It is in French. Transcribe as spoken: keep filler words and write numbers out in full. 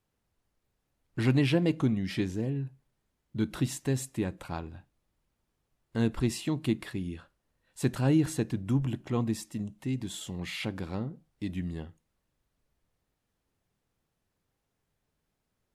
Je n'ai jamais connu chez elle de tristesse théâtrale. Impression qu'écrire, c'est trahir cette double clandestinité de son chagrin et du mien.